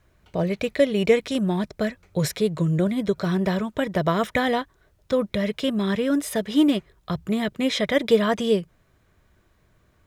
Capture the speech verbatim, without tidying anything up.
Political leader की मौत पर उसके गुंडों ने दुकानदारों पर दबाव डाला तो डर के मारे उन सभी ने अपने अपने शटर गिरा दिए।